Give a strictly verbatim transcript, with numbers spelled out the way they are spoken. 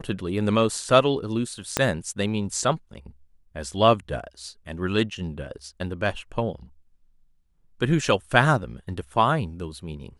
Undoubtedly, in the most subtle, elusive sense, they mean something, as love does, and religion does, and the best poem. But who shall fathom and define those meanings?